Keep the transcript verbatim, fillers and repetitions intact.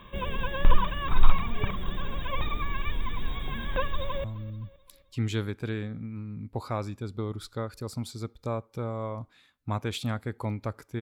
Tím, že vy tedy pocházíte z Běloruska, chtěl jsem se zeptat, máte ještě nějaké kontakty